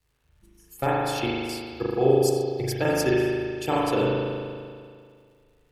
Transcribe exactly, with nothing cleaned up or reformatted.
Fact sheets, reports, expensive, charter.